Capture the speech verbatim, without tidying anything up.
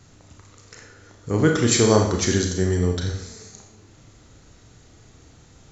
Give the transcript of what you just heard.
выключи лампу через две минуты